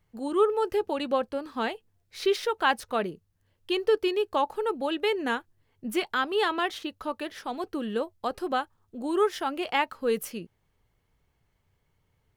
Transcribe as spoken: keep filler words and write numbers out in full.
গুরুর মধ্যে পরিবর্তন হয়, শিষ্য কাজ করে, কিন্তু তিনি কখনও বলবেন না যে আমি আমার শিক্ষকের সমতুল্য অথবা গুরুর সঙ্গে এক হয়েছি।